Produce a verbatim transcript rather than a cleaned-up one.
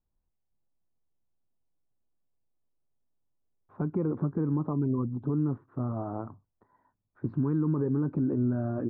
فاكر فاكر المطعم اللي وديته لنا في في اسمه ايه اللي هم بيعملوا لك ال- ال-